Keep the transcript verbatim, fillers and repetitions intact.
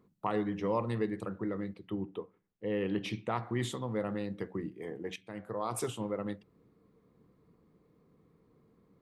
paio di giorni vedi tranquillamente tutto. E le città qui sono veramente qui, eh, le città in Croazia sono veramente